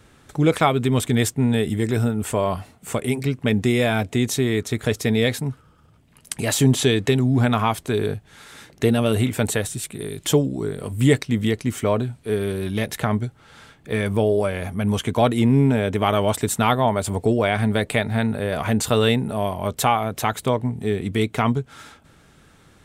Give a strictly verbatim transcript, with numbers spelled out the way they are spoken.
Skulderklappet, det er måske næsten i virkeligheden for, for enkelt, men det er det til, til Christian Eriksen. Jeg synes, den uge, han har haft, den har været helt fantastisk. To og virkelig, virkelig flotte landskampe, hvor man måske godt inden, det var der jo også lidt snakker om, altså hvor god er han, hvad kan han, og han træder ind og, og tager takstokken i begge kampe.